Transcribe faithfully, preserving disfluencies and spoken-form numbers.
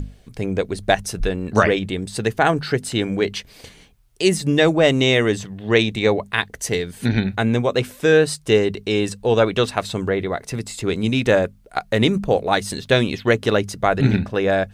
something that was better than right. radium. So they found tritium, which is nowhere near as radioactive. Mm-hmm. And then what they first did is, although it does have some radioactivity to it, and you need a an import license, don't you? It's regulated by the mm-hmm. Nuclear